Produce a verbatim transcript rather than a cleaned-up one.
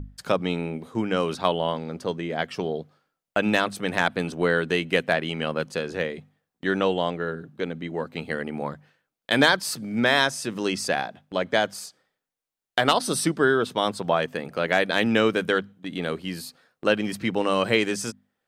It's coming who knows how long until the actual announcement happens where they get that email that says, hey, you're no longer going to be working here anymore. And that's massively sad. Like, that's, and also super irresponsible, I think. Like, I I know that they're, you know, he's letting these people know, hey, this is